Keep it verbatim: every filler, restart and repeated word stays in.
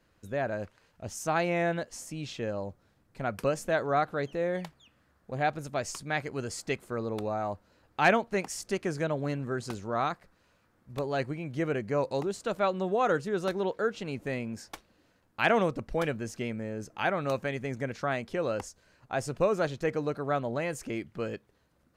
is that? A, a cyan seashell. Can I bust that rock right there? What happens if I smack it with a stick for a little while? I don't think stick is going to win versus rock. But, like, we can give it a go. Oh, there's stuff out in the water, too. There's, like, little urchin-y things. I don't know what the point of this game is. I don't know if anything's going to try and kill us. I suppose I should take a look around the landscape, but